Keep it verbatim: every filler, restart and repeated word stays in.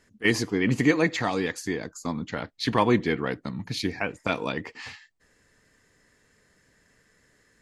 Basically, they need to get like Charlie X C X on the track. She probably did write them because she has that like